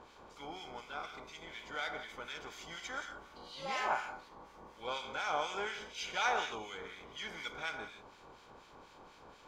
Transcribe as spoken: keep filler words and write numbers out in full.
School will now continue to drag on your financial future? Yeah! Well, now there's Child Away, using the patent